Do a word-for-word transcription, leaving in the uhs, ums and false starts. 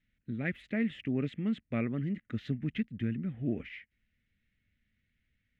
Life style stores منٛز پلون ہٕنٛدۍ قٕسم وٕچھتھ ڈٔلۍ مےٚ ہوش۔